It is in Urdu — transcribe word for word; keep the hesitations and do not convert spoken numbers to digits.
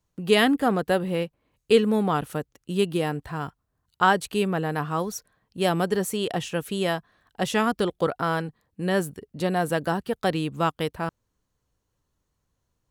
گیان کا مطب ہے علم و معرفت یہ گیان تھا آج کے مولانا ہاؤس یا مدرسہ اشرفیہ اشاعت القرآن نزد جنازہ گاہ کے قریب واقع تھا ۔